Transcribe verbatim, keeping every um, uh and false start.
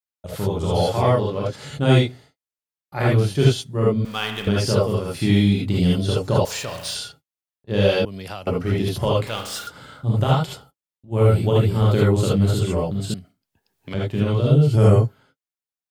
Food was all horrible advice. Now, I was just reminding myself of a few names of golf shots uh, when we had on a previous podcast. And that, where what he had there was a Missus Robinson. You might do you know what that is? No.